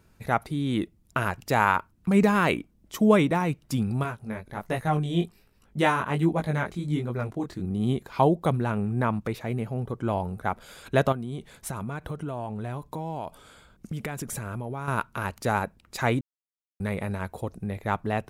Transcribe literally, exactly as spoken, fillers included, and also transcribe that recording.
นะครับที่อาจจะไม่ได้ช่วยได้จริงมากนะครับแต่คราวนี้ยาอายุวัฒนะที่ยีนกำลังพูดถึงนี้เขากำลังนำไปใช้ในห้องทดลองครับและตอนนี้สามารถทดลองแล้วก็มีการศึกษามาว่าอาจจะใช้ในอนาคตนะครับและ